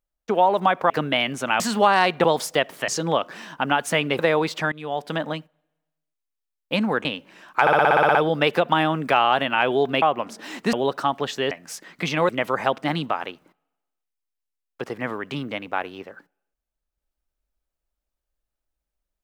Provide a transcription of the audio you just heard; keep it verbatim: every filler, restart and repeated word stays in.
to all of my recommends, and I, this is why I twelve-step this. And look, I'm not saying they, they always turn you ultimately inward. I, I, I will make up my own God, and I will make problems. This I will accomplish these things. Because you know what? They've never helped anybody. But they've never redeemed anybody either.